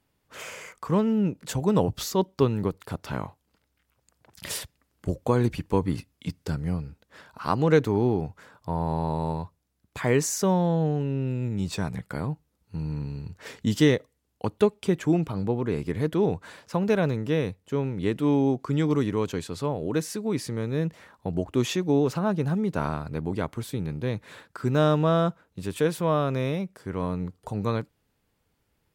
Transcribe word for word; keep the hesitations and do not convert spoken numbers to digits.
그런 적은 없었던 것 같아요. 목 관리 비법이 있다면 아무래도 어, 발성이지 않을까요? 음, 이게 어떻게 좋은 방법으로 얘기를 해도 성대라는 게 좀 얘도 근육으로 이루어져 있어서 오래 쓰고 있으면은 어, 목도 쉬고 상하긴 합니다. 네, 목이 아플 수 있는데 그나마 이제 최소한의 그런 건강을